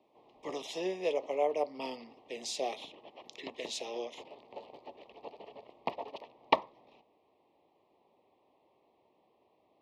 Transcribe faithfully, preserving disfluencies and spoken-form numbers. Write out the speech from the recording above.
Procede de la palabra man, pensar, el pensador.